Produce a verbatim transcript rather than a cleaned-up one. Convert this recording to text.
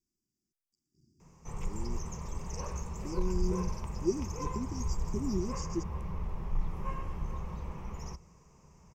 Um, yeah, I think that's pretty much the